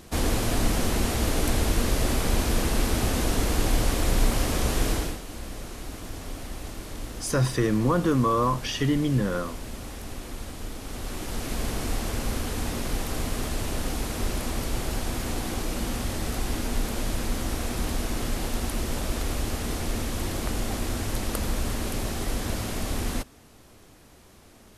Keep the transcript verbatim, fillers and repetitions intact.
Ça fait moins de morts chez les mineurs.